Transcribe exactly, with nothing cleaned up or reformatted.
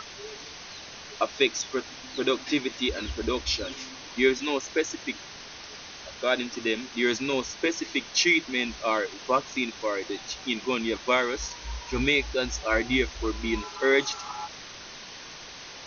affects pr productivity and production. There is no specific, according to them, there is no specific treatment or vaccine for the chikungunya virus. Jamaicans are therefore being urged